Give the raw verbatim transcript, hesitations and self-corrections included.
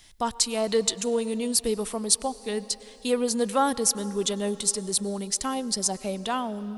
But, he added, drawing a newspaper from his pocket, here is an advertisement which I noticed in this morning's Times as I came down.